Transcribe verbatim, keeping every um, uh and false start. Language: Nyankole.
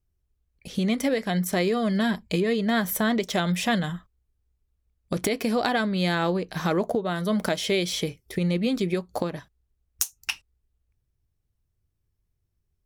hiine entebeekanisa yoona eyi oine aha sande kyamushana oteekeho aramu yawe ahabw'okubanza omu kasheeshe twine bingi by'okukora.